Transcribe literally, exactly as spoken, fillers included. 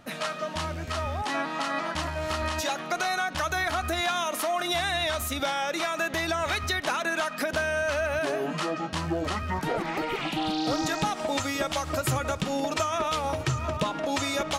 ਚੱਕਦੇ ਨਾ ਕਦੇ ਹਥਿਆਰ ਸੋਹਣੀਏ, ਅਸੀਂ ਵੈਰੀਆਂ ਦੇ ਦਿਲਾਂ ਵਿੱਚ ਡਰ ਰੱਖਦੇ। ਉਂਝ ਬਾਪੂ ਵੀ ਹੈ ਪੱਖ ਸਾਡਾ ਪੂਰਦਾ, ਬਾਪੂ ਵੀ ਹੈ